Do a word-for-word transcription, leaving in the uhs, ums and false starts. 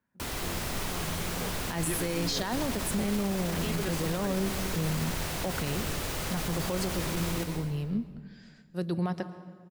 אז שאלנו את עצמנו בגדול, אוקיי, אנחנו בכל זאת עובדים עם ארגונים, ודוגמת